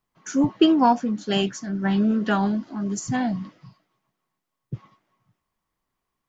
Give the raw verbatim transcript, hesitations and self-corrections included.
drooping off in flakes and raining down on the sand.